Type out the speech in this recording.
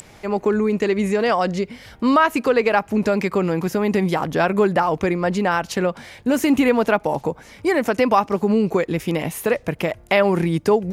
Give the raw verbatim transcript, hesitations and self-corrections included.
Siamo con lui in televisione oggi, ma si collegherà appunto anche con noi. In questo momento è in viaggio, è Argoldau, per immaginarcelo. Lo sentiremo tra poco. Io nel frattempo apro comunque le finestre, perché è un rito.